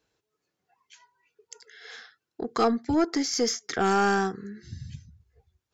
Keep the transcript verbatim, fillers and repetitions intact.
у компота сестра